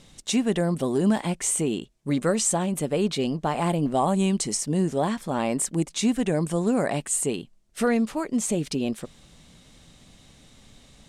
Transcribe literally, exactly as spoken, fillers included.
Juvederm Voluma X C. Reverse signs of aging by adding volume to smooth laugh lines with Juvederm Volure X C. For important safety information.